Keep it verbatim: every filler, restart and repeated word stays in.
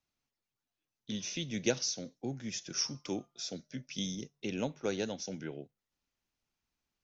Il fit du garçon Auguste Chouteau son pupille et l'employa dans son bureau.